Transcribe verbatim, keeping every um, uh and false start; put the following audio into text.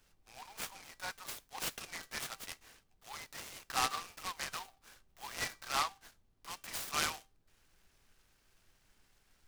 মনুসংহিতায় তো স্পষ্ট নির্দেশ আছে, বৈদেহী কারন্ধ্র মেদৌ বহির্গ্রাম প্রতিশ্রয়।